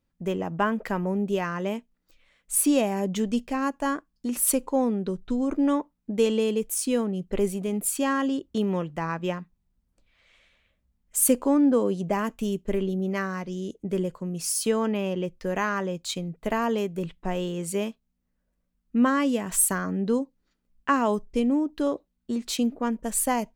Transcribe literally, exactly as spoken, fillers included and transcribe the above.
della Banca Mondiale, si è aggiudicata il secondo turno delle elezioni presidenziali in Moldavia. Secondo i dati preliminari della Commissione elettorale centrale del paese, Maia Sandu ha ottenuto il cinquantasette